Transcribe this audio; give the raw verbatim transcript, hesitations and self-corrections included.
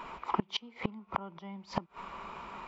включи фильм про джеймса